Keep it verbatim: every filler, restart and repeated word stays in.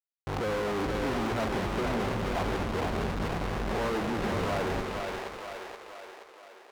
So either you have to film it or you can write it.